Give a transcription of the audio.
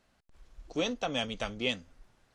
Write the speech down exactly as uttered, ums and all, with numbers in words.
cuéntame a mí también.